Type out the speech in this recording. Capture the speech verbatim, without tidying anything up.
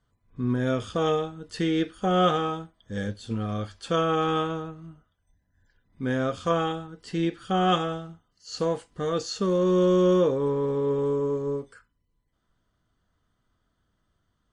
מרחציבך אתנחתה, מרחציבך. סוף פסוק.